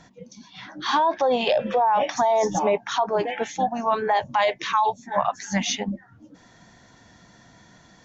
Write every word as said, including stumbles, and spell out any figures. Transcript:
Hardly were our plans made public before we were met by powerful opposition.